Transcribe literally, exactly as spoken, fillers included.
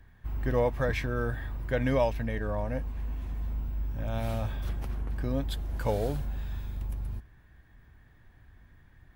Good oil pressure. Got a new alternator on it. Uh, coolant's cold.